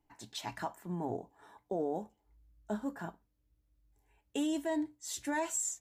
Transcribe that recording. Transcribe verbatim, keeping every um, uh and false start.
to check up for more, or a hookup. Even stress